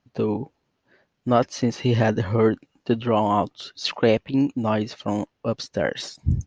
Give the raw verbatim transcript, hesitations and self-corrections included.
though, not since he had heard the drawn-out scraping noise from upstairs.